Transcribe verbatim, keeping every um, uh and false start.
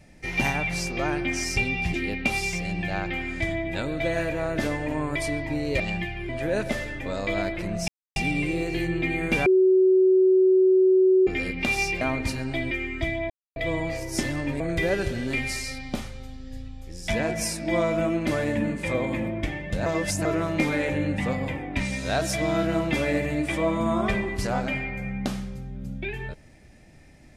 Apps like Synclips, and I know that I don't want to be a drift. Well, I can see it in your lips, counting. Both tell me I'm better than this, 'cause that's what I'm waiting for. That's what I'm waiting for. That's what I'm waiting for. I'm tired.